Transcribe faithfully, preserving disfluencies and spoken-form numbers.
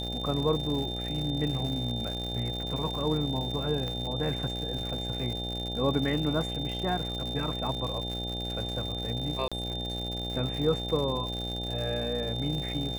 وكانوا برضو في منهم بيتطرقوا قوي للموضوع المواضيع الفلس- الفلسفيه، اللي هو بما انه نثر مش شعر فكان بيعرف يعبر اكتر فلسفه، فاهمني؟ اه فهمت. كان في يا اسطى آه، مين في